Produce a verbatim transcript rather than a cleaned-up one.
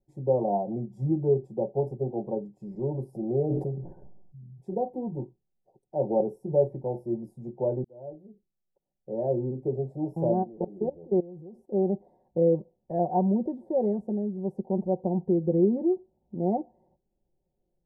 te dá lá medida, te dá quanto você tem que comprar de tijolo, cimento, te dá tudo. Agora, se vai ficar um serviço de qualidade, é aí que a gente não sabe. Ah, com certeza, eu sei, né? É, é, há muita diferença, né, de você contratar um pedreiro, né,